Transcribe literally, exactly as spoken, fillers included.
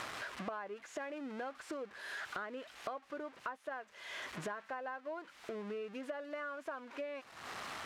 बारीकसाणी नकसूद आनी अप्रूप आसाच, जाका लागून उमेदी जाल्लें हांव सामकें.